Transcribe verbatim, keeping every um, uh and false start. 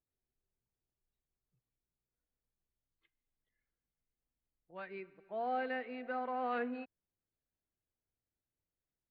وإذ قال إبراهيم